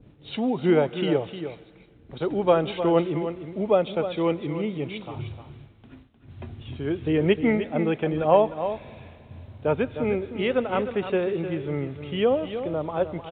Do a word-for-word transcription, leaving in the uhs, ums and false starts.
Zuhör Kiosk auf der U-Bahn-Station im U-Bahn-Station im Linienstraße. Ich sehe Nicken, andere kennen ihn auch. Da sitzen Ehrenamtliche in diesem Kiosk, in einem alten